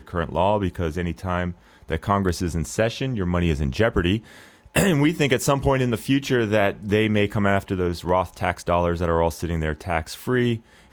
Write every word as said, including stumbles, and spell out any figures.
current law, because anytime that Congress is in session, your money is in jeopardy. And we think at some point in the future that they may come after those Roth tax dollars that are all sitting there tax-free.